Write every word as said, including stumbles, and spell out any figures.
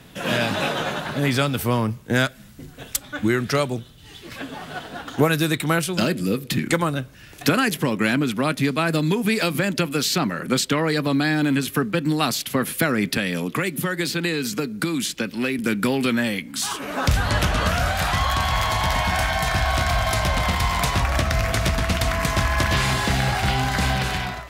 Uh, he's on the phone. Yeah. We're in trouble. Want to do the commercial? I'd love to. Come on then. Tonight's program is brought to you by the movie event of the summer, the story of a man and his forbidden lust for fairy tale. Craig Ferguson is the goose that laid the golden eggs.